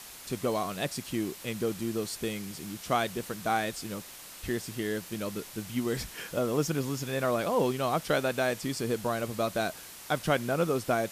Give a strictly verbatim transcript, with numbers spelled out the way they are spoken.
to go out and execute and go do those things, and you've tried different diets, you know, curious to hear if, you know, the, the viewers, uh, the listeners listening in are like, oh, you know, I've tried that diet too, so hit Brian up about that. I've tried none of those diets